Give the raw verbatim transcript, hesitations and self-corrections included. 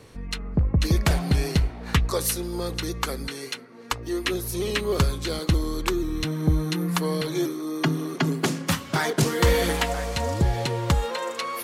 Big money, cause my big money. You go see what I go do for you. I pray